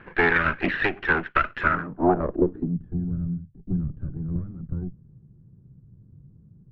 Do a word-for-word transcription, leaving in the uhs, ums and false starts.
the uh, these sectors, but um, we're not looking to um, we're not taking alignment those.